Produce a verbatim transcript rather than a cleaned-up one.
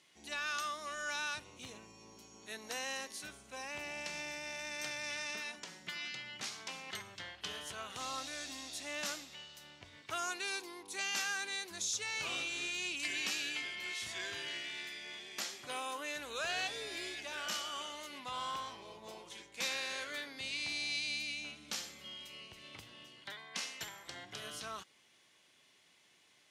Down right here, and that's a fact. It's a hundred and ten, hundred and ten in the shade, going way down. Mama, won't you carry me? It's a